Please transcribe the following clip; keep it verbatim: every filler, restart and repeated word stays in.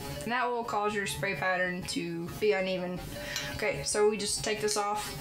and that will cause your spray pattern to be uneven. Okay, so we just take this off.